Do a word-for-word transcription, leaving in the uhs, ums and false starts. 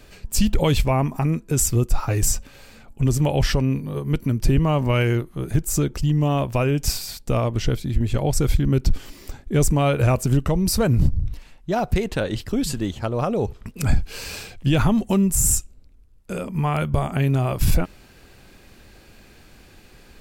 Zieht euch warm an, es wird heiß. Und da sind wir auch schon äh, mitten im Thema, weil äh, Hitze, Klima, Wald, da beschäftige ich mich ja auch sehr viel mit. Erstmal herzlich willkommen, Sven. Ja, Peter, ich grüße dich. Hallo, hallo. Wir haben uns äh, mal bei einer Fer-